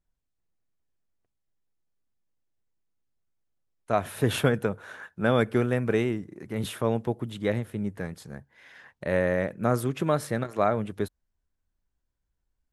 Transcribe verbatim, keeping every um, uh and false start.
Tá, fechou então. Não, é que eu lembrei que a gente falou um pouco de Guerra Infinita antes, né? É, nas últimas cenas lá, onde o pessoal